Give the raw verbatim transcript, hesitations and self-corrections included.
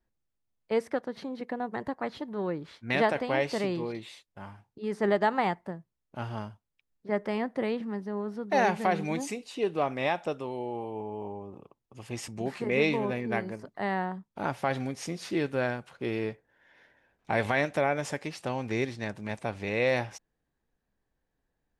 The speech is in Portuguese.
Esse que eu tô te indicando é o MetaQuest dois. Já tenho MetaQuest três. dois, tá. Isso, ele é da Meta. Aham. Já tenho três, mas eu uso É, dois faz muito ainda. sentido a meta do, do Do Facebook mesmo, Facebook, né? isso. da- É. Ah, faz muito sentido, é, porque aí vai entrar nessa questão deles, né, do metaverso.